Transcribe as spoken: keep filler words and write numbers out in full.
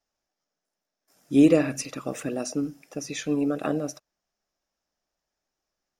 Jeder hat sich darauf verlassen, dass sich schon jemand anders